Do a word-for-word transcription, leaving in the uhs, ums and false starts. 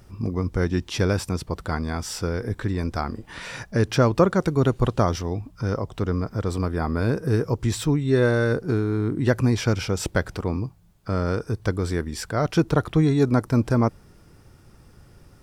mógłbym powiedzieć, cielesne spotkania z klientami. Czy autorka tego reportażu, o którym rozmawiamy, opisuje jak najszersze spektrum tego zjawiska, czy traktuje jednak ten temat